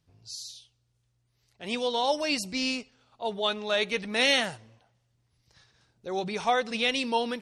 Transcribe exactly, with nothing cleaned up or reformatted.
And he will always be a one-legged man. There will be hardly any moment